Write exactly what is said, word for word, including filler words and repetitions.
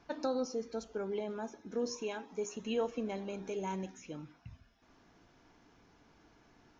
Debido a todos estos problemas, Rusia decidió finalmente la anexión.